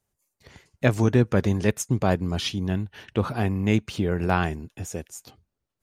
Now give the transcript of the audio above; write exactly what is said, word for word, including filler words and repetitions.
Er wurde bei den letzten beiden Maschinen durch einen Napier Lion ersetzt.